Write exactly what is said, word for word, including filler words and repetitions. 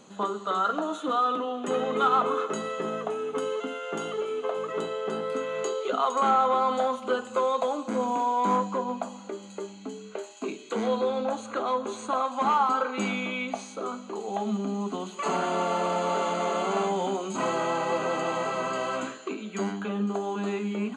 faltarnos la luna, y hablábamos de todo un poco, y todo nos causaba risa como dos tontos, y yo que no veía